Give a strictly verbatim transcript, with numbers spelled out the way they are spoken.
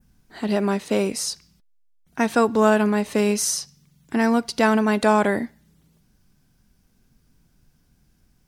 had hit my face. I felt blood on my face, and I looked down at my daughter.